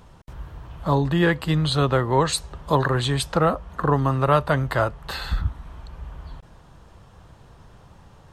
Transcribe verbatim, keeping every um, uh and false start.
El dia quinze d'agost el registre romandrà tancat.